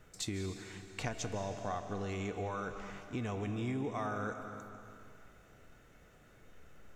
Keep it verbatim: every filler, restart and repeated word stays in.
to catch a ball properly, or, you know, when you are